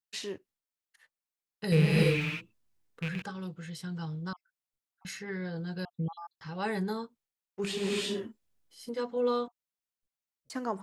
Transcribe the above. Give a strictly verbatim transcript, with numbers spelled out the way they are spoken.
是诶，不是大陆，不是香港，那是那个什么台湾人呢？不是，新加坡咯？香港